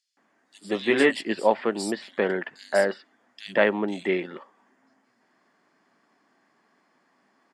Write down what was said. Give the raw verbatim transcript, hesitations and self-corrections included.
The village is often misspelled as Diamondale.